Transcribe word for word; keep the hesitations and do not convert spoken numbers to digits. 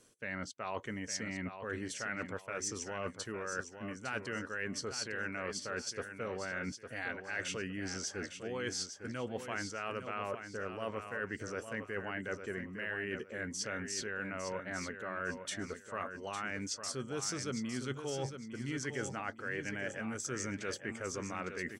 famous balcony famous scene balcony where he's trying to profess his love to her, and he's not doing great, and so Cyrano starts to fill in and actually uses his voice. The noble finds out about their love affair because I think they wind up getting married and sends Cyrano and the guard to the front lines. So this is a musical. The music is not great in it, and this isn't just because I'm not a big